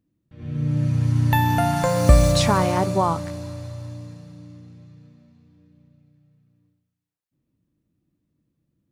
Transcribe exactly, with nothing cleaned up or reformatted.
Triad walk.